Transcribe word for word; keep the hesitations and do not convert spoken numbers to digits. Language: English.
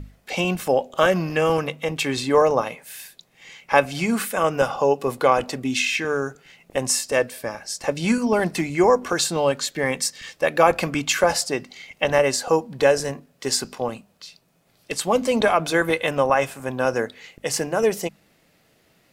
painful unknown enters your life, have you found the hope of God to be sure and steadfast? Have you learned through your personal experience that God can be trusted and that his hope doesn't disappoint? It's one thing to observe it in the life of another. It's another thing